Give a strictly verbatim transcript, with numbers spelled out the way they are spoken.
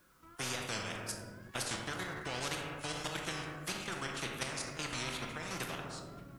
The F O X, a superior quality, full-function, feature-rich advanced aviation training device.